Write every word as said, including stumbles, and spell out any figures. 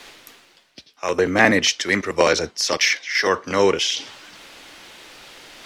How they managed to improvise at such short notice.